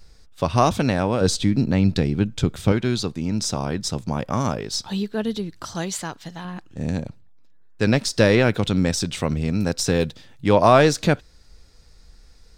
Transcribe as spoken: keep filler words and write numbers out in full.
For half an hour, a student named David took photos of the insides of my eyes. Oh, you got to do close-up for that. Yeah. The next day, I got a message from him that said, "Your eyes kept..."